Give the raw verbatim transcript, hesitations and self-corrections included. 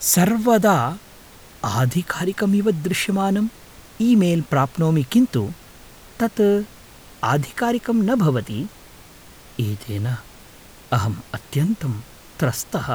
सर्वदा आधिकारिकमिव दृश्यमानं ईमेल् प्राप्नोमि किन्तु तत् आधिकारिकं न भवति। एतेन अहम् अत्यन्तं त्रस्तः।